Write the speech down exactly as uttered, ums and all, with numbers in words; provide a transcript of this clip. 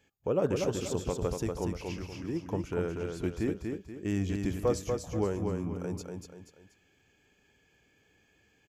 Voilà, les choses ne se sont pas passées comme je voulais, comme je le souhaitais, et j'étais face du coup à une...